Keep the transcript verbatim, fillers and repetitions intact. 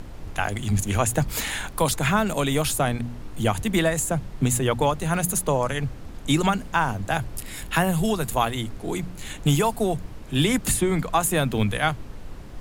Tämä ihmiset vihaa sitä, koska hän oli jossain jahtibileissä, missä joku otti hänestä storyin ilman ääntä. Hänen huulet vaan liikkui. Niin joku lip-sync-asiantuntija